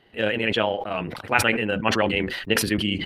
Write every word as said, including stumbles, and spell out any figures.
uh, in the N H L um, last night in the Montreal game, Nick Suzuki